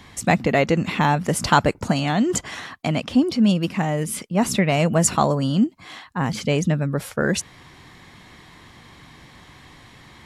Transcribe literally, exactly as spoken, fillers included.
expected. I didn't have this topic planned, and it came to me because yesterday was Halloween. Uh, today's November first.